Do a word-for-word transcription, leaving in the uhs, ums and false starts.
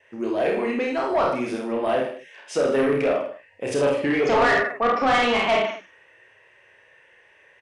in real life, or you may not want to use it in real life. So there we go. Instead of hearing so about we're, we're planning ahead